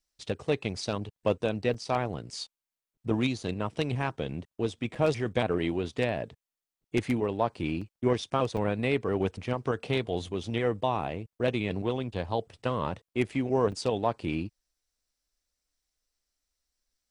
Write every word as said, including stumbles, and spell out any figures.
a clicking sound, but then dead silence. The reason nothing happened was because your battery was dead. If you were lucky, your spouse or a neighbor with jumper cables was nearby, ready and willing to help. If you weren't so lucky,